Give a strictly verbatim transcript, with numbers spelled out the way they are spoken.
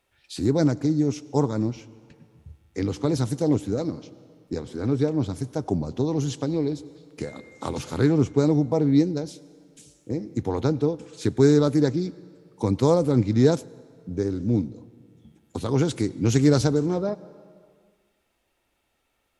Se llevan aquellos órganos en los cuales afectan a los ciudadanos. Y a los ciudadanos ya nos afecta, como a todos los españoles, que a, a los jarreros nos puedan ocupar viviendas, ¿eh? Y por lo tanto se puede debatir aquí con toda la tranquilidad del mundo. Otra cosa es que no se quiera saber nada